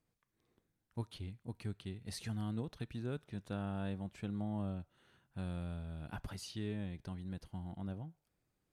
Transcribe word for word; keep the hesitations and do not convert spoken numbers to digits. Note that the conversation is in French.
Ok, ok, ok. Est-ce qu'il y en a un autre épisode que tu as éventuellement euh, euh, apprécié et que tu as envie de mettre en, en avant?